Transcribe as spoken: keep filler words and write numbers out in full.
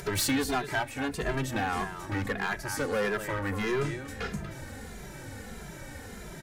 The receipt is not captured into image now, where you can access it later for review